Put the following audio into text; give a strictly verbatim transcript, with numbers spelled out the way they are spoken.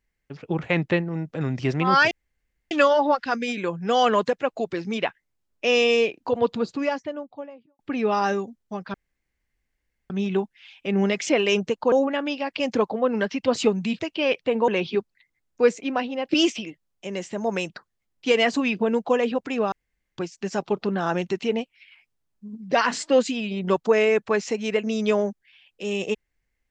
urgente en un, en un diez Ay, minutos. no, Juan Camilo, no, no te preocupes. Mira, eh, como tú estudiaste en un colegio privado, Juan Camilo, en un excelente colegio, una amiga que entró como en una situación, dice que tengo colegio, pues imagínate, difícil en este momento. Tiene a su hijo en un colegio privado, pues desafortunadamente tiene gastos y no puede pues seguir el niño eh,